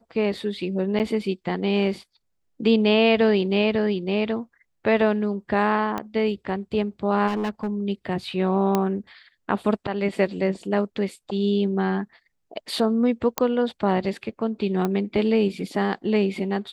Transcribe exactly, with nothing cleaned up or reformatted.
que sus hijos necesitan es dinero, dinero, dinero, pero nunca dedican tiempo a la comunicación, a fortalecerles la autoestima. Son muy pocos los padres que continuamente le dices a- le dicen a